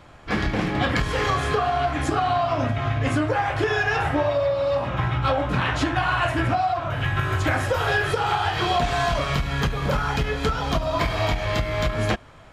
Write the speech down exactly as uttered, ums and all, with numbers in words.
I can still strong and tone. It's a record of war. I will patronize with hope. It's got stuff inside the wall.